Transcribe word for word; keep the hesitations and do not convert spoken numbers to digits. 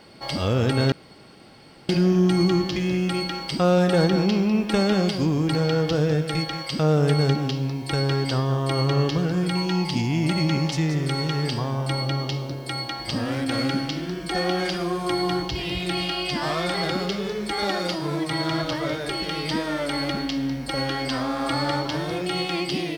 रूपिणी अनंत गुणवती अनंत नामनी गिरिजे मां अनंत रूपिणी अनंत गुणवती अनंत नामनी